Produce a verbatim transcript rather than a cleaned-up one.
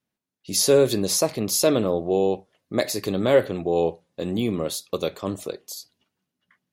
He served in the Second Seminole War, Mexican-American War, and numerous other conflicts.